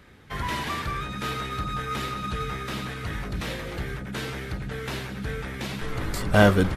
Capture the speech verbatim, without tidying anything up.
I have a